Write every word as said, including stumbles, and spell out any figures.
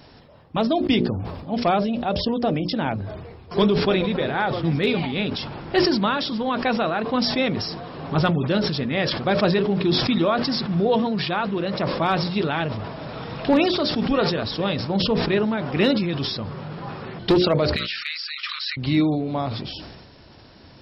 Mas não picam, não fazem absolutamente nada. Quando forem liberados no meio ambiente, esses machos vão acasalar com as fêmeas. Mas a mudança genética vai fazer com que os filhotes morram já durante a fase de larva. Com isso, as futuras gerações vão sofrer uma grande redução. Todos os trabalhos que a gente fez, a gente conseguiu uma